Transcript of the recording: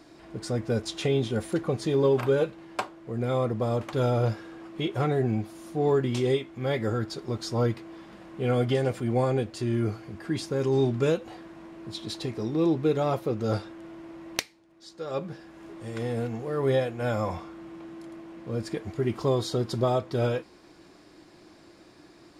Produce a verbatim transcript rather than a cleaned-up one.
Looks like that's changed our frequency a little bit. We're now at about uh, eight hundred forty-eight megahertz, it looks like. You know, again, if we wanted to increase that a little bit, let's just take a little bit off of the stub. And where are we at now? Well, it's getting pretty close, so it's about uh,